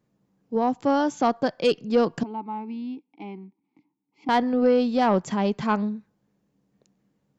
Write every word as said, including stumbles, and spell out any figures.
waffle Salted Egg Yolk Calamari and Shan Rui Yao Cai Tang